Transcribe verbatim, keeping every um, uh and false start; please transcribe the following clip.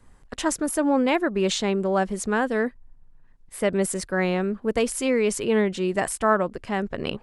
I trust my son will never be ashamed to love his mother," said Missus Graham with a serious energy that startled the company.